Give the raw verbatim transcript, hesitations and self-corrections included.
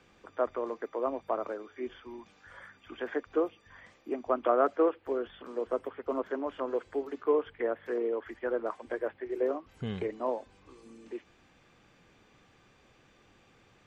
aportar todo lo que podamos para reducir sus, sus efectos. Y en cuanto a datos, pues los datos que conocemos son los públicos que hace oficiales la Junta de Castilla y León, mm. que no